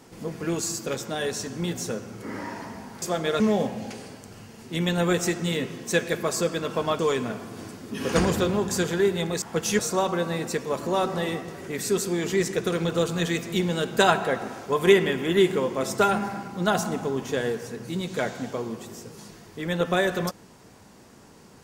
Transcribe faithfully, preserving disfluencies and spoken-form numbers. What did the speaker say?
Ну, плюс Страстная Седмица. С вами ну, именно в эти дни церковь особенно помогает. Потому что, ну, к сожалению, мы почти ослабленные, теплохладные, и всю свою жизнь, которой мы должны жить именно так, как во время Великого Поста, у нас не получается и никак не получится. Именно поэтому